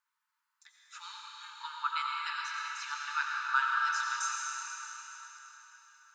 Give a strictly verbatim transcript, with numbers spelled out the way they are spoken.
Fue un componente de la Selección de balonmano de Suecia.